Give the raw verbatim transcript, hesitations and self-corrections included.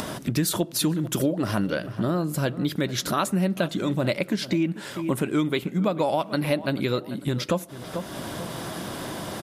Disruption im Drogenhandel. Ne? Das ist halt nicht mehr die Straßenhändler, die irgendwo an der Ecke stehen und von irgendwelchen übergeordneten Händlern ihre, ihren Stoff